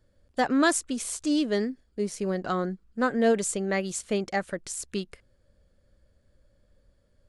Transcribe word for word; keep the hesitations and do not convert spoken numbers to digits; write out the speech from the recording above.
"That must be Stephen," Lucy went on, not noticing Maggie's faint effort to speak.